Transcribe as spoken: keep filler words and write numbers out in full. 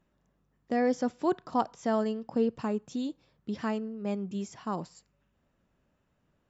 there is a food court selling Kueh Pie Tee behind Mandy's house